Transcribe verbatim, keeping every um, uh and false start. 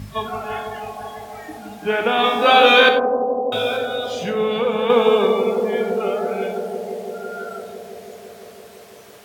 دلم داره شد